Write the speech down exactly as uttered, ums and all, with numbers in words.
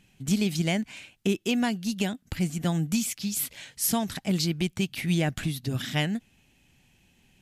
d'Ille-et-Vilaine, et Emma Guiguin, présidente d'ISKIS, Centre L G B T Q I A plus, de Rennes.